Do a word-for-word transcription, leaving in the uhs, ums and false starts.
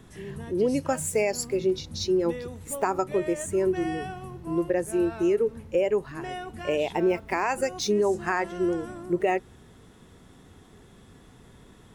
O único acesso que a gente tinha ao que estava acontecendo no, no Brasil inteiro era o rádio. É, a minha casa tinha o rádio no lugar